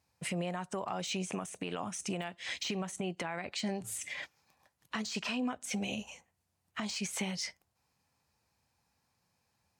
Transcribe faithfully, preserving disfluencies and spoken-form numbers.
for me. And I thought, oh, she must be lost, you know, she must need directions. And she came up to me and she said,